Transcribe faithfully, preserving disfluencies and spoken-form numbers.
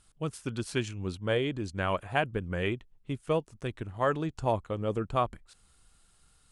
Once the decision was made, as now it had been made, he felt that they could hardly talk on other topics.